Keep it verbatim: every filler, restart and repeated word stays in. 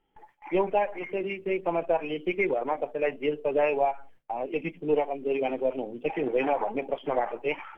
एउटा यसरी चाहिँ समाचार लेखेकै भरमा कसैलाई जेल सजाय वा यति ठुलो रकम जरिवाना गर्नुहुन्छ कि हुँदैन भन्ने प्रश्नबाट चाहिँ